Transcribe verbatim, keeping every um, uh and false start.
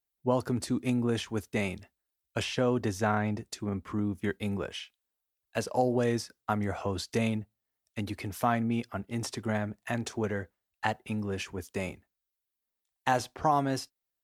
Welcome to English with Dane, a show designed to improve your English. As always, I'm your host, Dane, and you can find me on Instagram and Twitter at English with Dane. As promised,